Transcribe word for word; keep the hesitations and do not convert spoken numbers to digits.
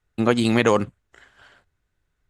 ก็ยิงไม่โดน